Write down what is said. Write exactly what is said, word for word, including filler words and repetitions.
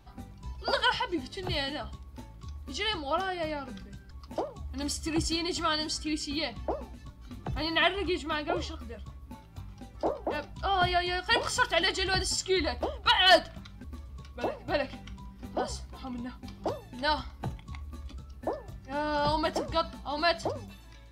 والله غير حاب يفتني هذا يجري من ورايا يا ربي. انا مستريسيين يا جماعه، انا مستريسيين راني نعرق يا جماعه كاع واش نقدر. اه يا يا قريب خسرت على جالو هذا السكيلات. بعد بالك بالك خلاص راحوا منا. لا يا او مات القط او مات.